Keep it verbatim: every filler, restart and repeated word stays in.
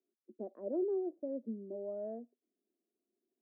but I don't know if there's more